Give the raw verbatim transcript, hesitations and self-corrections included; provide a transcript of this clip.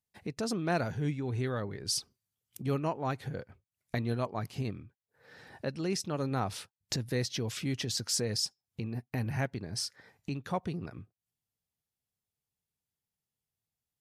It doesn't matter who your hero is. You're not like her, and you're not like him. At least not enough to vest your future success in and happiness in copying them.